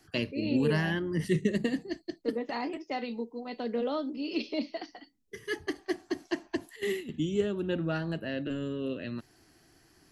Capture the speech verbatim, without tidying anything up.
kayak kuburan. Iya. Tugas akhir cari buku metodologi. Iya bener banget, aduh emang